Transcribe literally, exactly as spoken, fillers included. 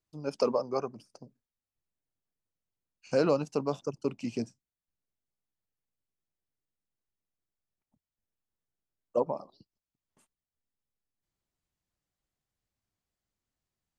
نفطر بقى، نجرب الفطار. حلو، هنفطر بقى فطار تركي كده. طبعا.